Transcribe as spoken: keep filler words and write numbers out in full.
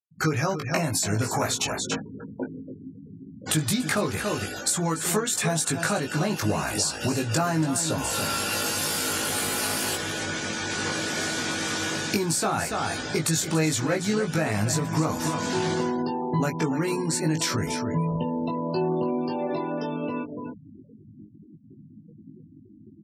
could help answer the question. To decode it, Sword first has to cut it lengthwise with a diamond saw. Inside, it displays regular bands of growth, like the rings in a tree.